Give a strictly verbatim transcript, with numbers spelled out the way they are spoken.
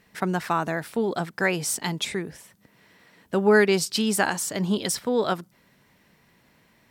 from the Father, full of grace and truth. The Word is Jesus, and he is full of